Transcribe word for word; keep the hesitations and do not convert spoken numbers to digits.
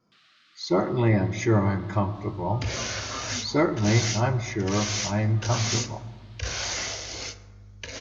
Certainly I'm sure I'm comfortable. Certainly I'm sure I am comfortable.